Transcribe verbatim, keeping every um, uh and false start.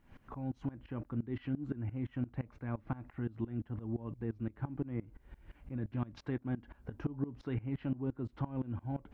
Cold sweatshop conditions in Haitian textile factories linked to the Walt Disney Company. In a joint statement, the two groups say Haitian workers toil in hot,